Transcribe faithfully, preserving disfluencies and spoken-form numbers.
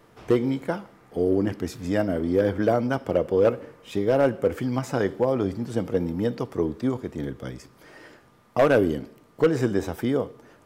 técnica o una especificidad en habilidades blandas para poder llegar al perfil más adecuado de los distintos emprendimientos productivos que tiene el país. Ahora bien, ¿cuál es el desafío?